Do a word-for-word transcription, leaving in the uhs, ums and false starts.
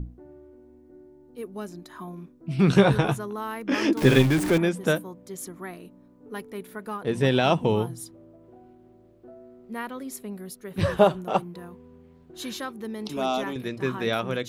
It wasn't home. It was a lie bundled ¿Te rindes con esta? Disarray, like they'd forgotten es el ajo. Natalie's fingers drifted from the window. She shoved them into claro, a jacket to hide from the